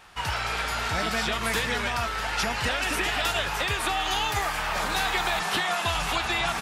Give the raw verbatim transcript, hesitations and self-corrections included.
Magomed Kirilov jumped down. It is all over. Magomed Kirilov with the